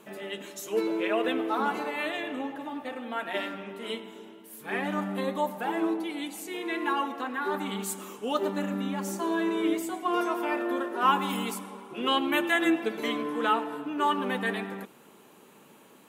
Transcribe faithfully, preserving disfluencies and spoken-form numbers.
Sub eodem aere nunquam permanenti, feror ego veluti sine nauta navis, ut per via Aeris vaga fertur avis, non me tenent vincula, non me tenent